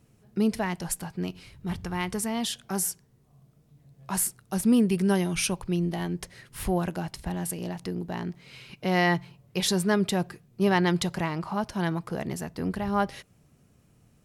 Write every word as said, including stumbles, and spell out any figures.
mint változtatni. Mert a változás az, az, az mindig nagyon sok mindent forgat fel az életünkben. És az nem csak, nyilván nem csak ránk hat, hanem a környezetünkre hat.